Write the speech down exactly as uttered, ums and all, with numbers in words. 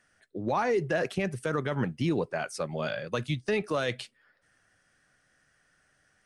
why that can't the federal government deal with that some way? Like, you'd think, like,